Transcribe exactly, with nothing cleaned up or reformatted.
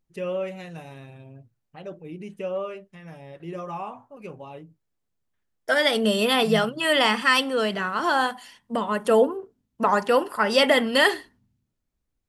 chơi, hay là hãy đồng ý đi chơi hay là đi đâu đó, có kiểu vậy. Tôi lại nghĩ là Ừ. giống như là hai người đó ờ, bỏ trốn bỏ trốn khỏi gia đình á.